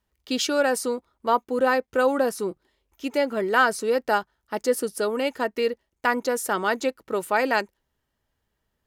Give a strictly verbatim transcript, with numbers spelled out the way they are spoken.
किशोर आसूं वा पुराय प्रौढ आसूं, कितें घडलां आसूं येता हाचे सुचोवणे खातीर तांच्या समाजीक प्रोफायलांत